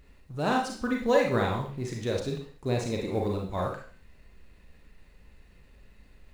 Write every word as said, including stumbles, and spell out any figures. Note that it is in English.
That's a pretty playground, he suggested, glancing at the Oberlin Park.